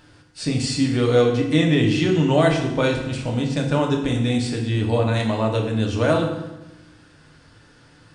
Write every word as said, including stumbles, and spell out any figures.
sensível é o de energia, no norte do país principalmente, tem até uma dependência de Roraima lá da Venezuela.